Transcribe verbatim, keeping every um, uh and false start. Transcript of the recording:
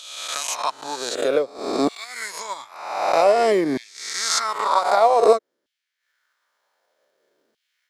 σαν τους παππούδες και λέω πάμε εδώ. Είχα προπατάω εδώ.